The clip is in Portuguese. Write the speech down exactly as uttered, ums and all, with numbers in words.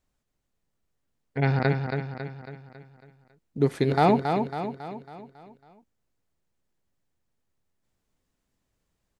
Aham. Do final?